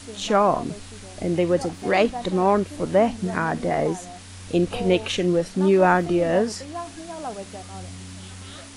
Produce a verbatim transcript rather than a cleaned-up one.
charm, and there was a great demand for that nowadays in connection with new ideas.